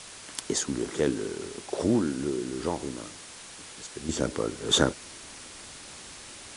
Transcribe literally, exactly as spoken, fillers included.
et sous lequel euh, croule le, le genre humain. C'est ce que dit saint Paul. Saint